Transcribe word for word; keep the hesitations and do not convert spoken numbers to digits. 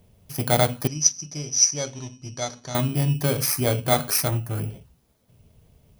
queste caratteristiche sia gruppi Dark Ambient sia Dark Sanctuary.